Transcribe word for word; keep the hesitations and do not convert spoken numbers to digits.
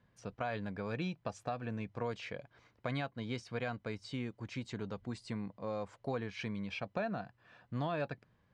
правильно говорить, поставлены и прочее. Понятно, есть вариант пойти к учителю, допустим, в колледж имени Шопена, но я так